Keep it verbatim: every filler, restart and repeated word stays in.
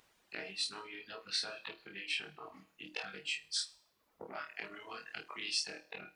There is no universal definition of intelligence, but everyone agrees that the